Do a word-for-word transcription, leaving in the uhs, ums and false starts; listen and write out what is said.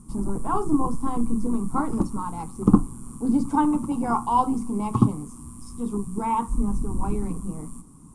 That was the most time-consuming part in this mod, actually. Was just trying to figure out all these connections. It's just a rat's nest of wiring here.